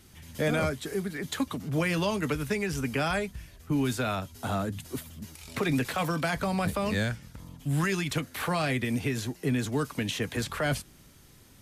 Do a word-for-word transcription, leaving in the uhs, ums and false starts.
And uh, it, it took way longer. But the thing is, the guy who was uh, uh, putting the cover back on my phone yeah. really took pride in his in his workmanship, his crafts.